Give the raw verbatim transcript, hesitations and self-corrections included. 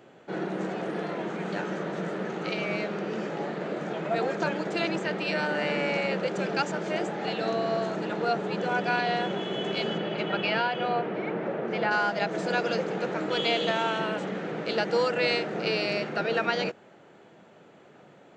Ya. Eh, me gusta mucho la iniciativa de, de hecho, en Casa Fest, de, lo, de los huevos fritos acá en, en Baquedano, de la, de la persona con los distintos cajones en la, en la torre, eh, también la malla que